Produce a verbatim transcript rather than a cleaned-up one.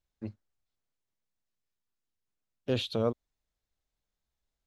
قشطة.